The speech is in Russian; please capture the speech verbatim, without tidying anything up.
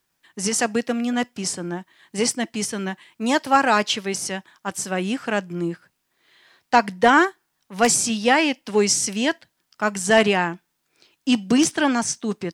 Здесь об этом не написано. Здесь написано: не отворачивайся от своих родных. Тогда воссияет твой свет, как заря, и быстро наступит